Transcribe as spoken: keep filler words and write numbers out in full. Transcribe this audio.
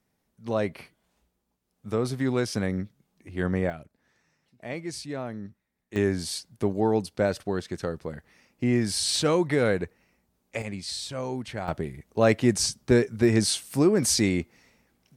like, those of you listening, hear me out. Angus Young is the world's best worst guitar player. He is so good, and he's so choppy. Like, it's the, the his fluency